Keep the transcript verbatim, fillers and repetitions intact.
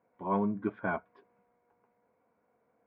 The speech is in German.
braun gefärbt.